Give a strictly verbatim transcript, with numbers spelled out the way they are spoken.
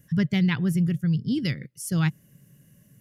But then that wasn't good for me either. So I